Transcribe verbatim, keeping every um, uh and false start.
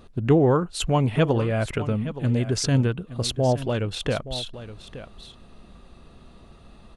The door swung heavily after them, and they descended a small flight of steps.